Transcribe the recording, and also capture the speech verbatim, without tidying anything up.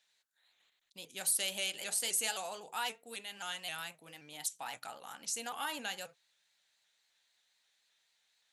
Niin jos ei, heille, jos ei siellä ole ollut aikuinen nainen ja aikuinen mies paikallaan, niin siinä on aina jo